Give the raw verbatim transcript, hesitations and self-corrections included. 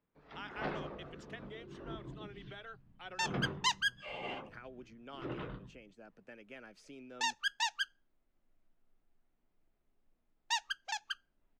I, I don't know. If it's ten games from now and it's not any better, I don't know. How would you not be able to change that? But then again, I've seen them